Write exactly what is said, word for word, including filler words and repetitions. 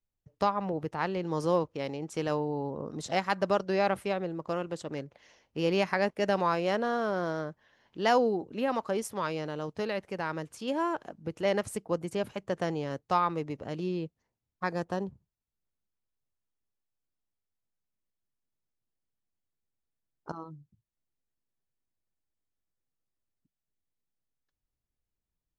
الطعم وبتعلي المذاق. يعني انت لو مش اي حد برضو يعرف يعمل المكرونه البشاميل، هي ليها حاجات كده معينه، لو ليها مقاييس معينه، لو طلعت كده عملتيها بتلاقي نفسك وديتيها في حته تانية، الطعم بيبقى ليه حاجه تانية. اه.